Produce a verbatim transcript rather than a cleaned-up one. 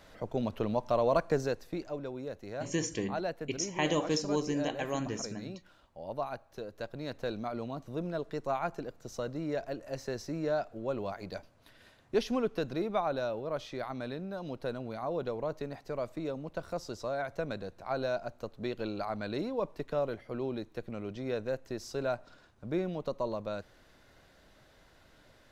حكومة الموقرة وركزت في أولوياتها على تدريب عشرة آلاف بحريني، ووضعت تقنية المعلومات ضمن القطاعات الاقتصادية الأساسية والواعدة. يشمل التدريب على ورش عمل متنوعة ودورات احترافية متخصصة اعتمدت على التطبيق العملي وابتكار الحلول التكنولوجية ذات الصلة بمتطلبات